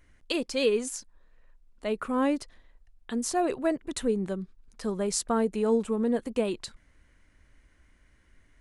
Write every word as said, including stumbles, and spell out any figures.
"It is," they cried, and so it went between them, till they spied the old woman at the gate.